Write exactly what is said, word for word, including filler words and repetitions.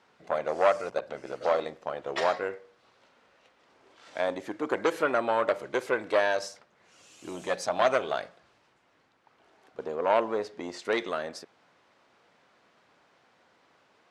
point of water, that may be the boiling point of water. And if you took a different amount of a different gas, you will get some other line. But they will always be straight lines.